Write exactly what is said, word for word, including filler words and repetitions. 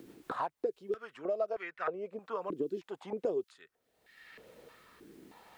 খাটটা কিভাবে জোড়া লাগাবে তা নিয়ে কিন্তু আমার যথেষ্ট চিন্তা হচ্ছে।